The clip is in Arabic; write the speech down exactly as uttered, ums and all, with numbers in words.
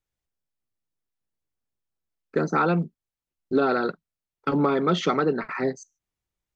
كاس عالم. لا لا لا، هم هيمشوا عماد النحاس.